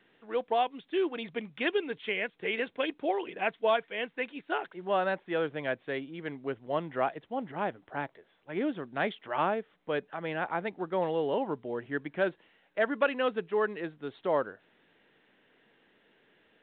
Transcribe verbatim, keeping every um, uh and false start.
real problems too. When he's been given the chance, Tate has played poorly. That's why fans think he sucks. Well, and that's the other thing I'd say. Even with one drive, it's one drive in practice. Like, it was a nice drive, but I mean, I, I think we're going a little overboard here because everybody knows that Jordan is the starter.